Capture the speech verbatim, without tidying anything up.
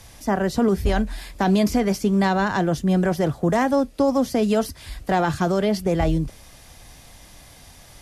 esa resolución también se designaba a los miembros del jurado, todos ellos trabajadores del ayuntamiento.